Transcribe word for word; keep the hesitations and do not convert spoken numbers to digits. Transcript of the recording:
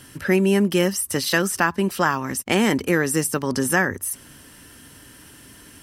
premium gifts to show-stopping flowers, and irresistible desserts.